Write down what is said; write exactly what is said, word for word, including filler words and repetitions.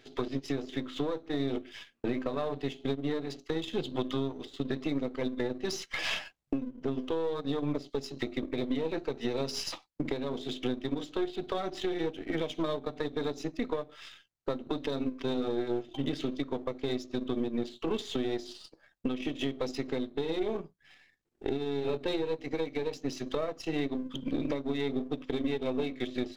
pozicijas fiksuoti ir reikalauti iš premjerės, tai išvis būtų sudėtinga kalbėtis. Dėl to jau mes pasitikim premjerę, kad jie ras geriausius sprendimus toj situacijoje ir, ir aš manau, kad taip ir atsitiko, kad būtent jis sutiko pakeisti du ministrus, su jais nuoširdžiai pasikalbėjo. Ir tai yra tikrai geresnė situacija, jeigu, negu jeigu būtų premjerė laikysis